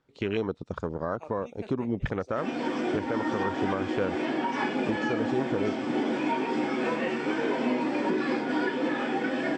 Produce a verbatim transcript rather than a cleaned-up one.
מכירים את אותה חברה, כבר, כאילו מבחינתם, יש להם עכשיו רשימה של איקס אנשים שאני...